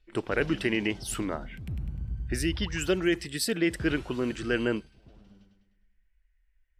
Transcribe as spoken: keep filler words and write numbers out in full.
Kripto Para Bülteni'ni sunar. Fiziki cüzdan üreticisi Ledger'ın kullanıcılarının